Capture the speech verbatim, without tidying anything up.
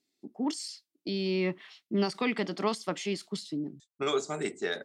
курс, и насколько этот рост вообще искусственен? Ну, вот смотрите,